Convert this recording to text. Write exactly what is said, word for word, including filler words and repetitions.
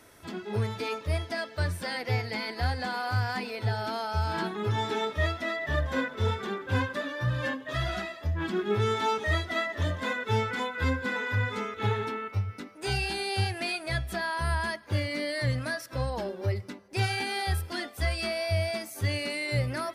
Unde cântă păsărele, la la e la. Dimineața când mă scol,